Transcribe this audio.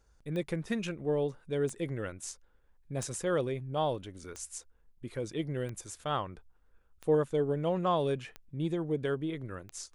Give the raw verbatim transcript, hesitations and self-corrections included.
In the contingent world, there is ignorance. Necessarily, knowledge exists, because ignorance is found. For if there were no knowledge, neither would there be ignorance.